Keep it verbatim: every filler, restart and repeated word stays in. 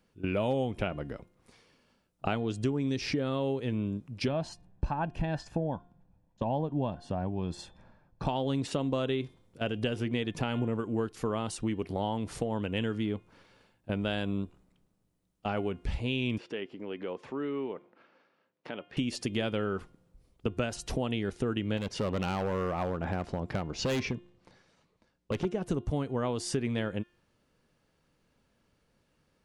long time ago. I was doing this show in just podcast form. That's all it was. I was calling somebody at a designated time whenever it worked for us. We would long form an interview, and then I would painstakingly go through and kind of piece together the best twenty or thirty minutes of an hour, hour and a half long conversation. Like, it got to the point where I was sitting there and